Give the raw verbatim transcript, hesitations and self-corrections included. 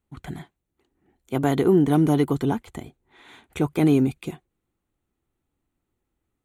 mot henne. Jag började undra om du hade gått och lagt dig. Klockan är ju mycket.